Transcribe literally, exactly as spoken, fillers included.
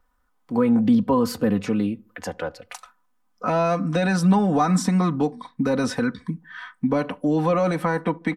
going deeper spiritually, et cetera, et cetera? Uh, there is no one single book that has helped me. But overall, if I had to pick